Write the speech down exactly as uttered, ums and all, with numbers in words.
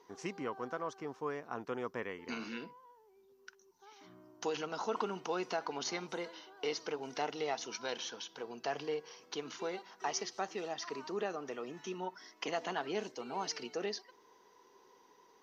En principio, cuéntanos quién fue Antonio Pereira. Uh-huh. Pues lo mejor con un poeta, como siempre, es preguntarle a sus versos, preguntarle quién fue, a ese espacio de la escritura donde lo íntimo queda tan abierto, ¿no? A escritores